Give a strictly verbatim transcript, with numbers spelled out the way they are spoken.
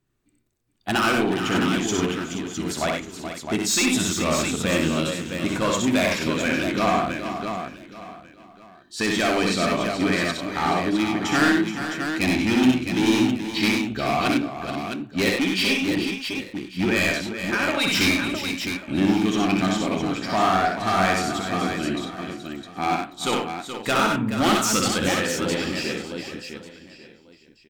And I will return you to it. It's like, it seems as if God has abandoned us because we've actually abandoned God. Says Yahweh Sabaoth. You ask, how do we return? Can a human being cheat God? Yet you cheat me. You ask, how do we cheat me? And then he goes on and talks about all those ties and other things. Uh, so, God wants us to have a relationship.